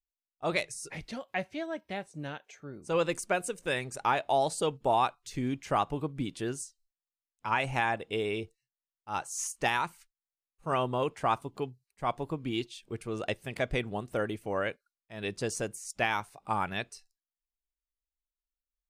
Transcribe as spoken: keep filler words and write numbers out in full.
Okay, so I don't. I feel like that's not true. So with expensive things, I also bought two tropical beaches. I had a uh, staff promo tropical tropical beach, which was I think I paid one hundred thirty dollars for it, and it just said staff on it.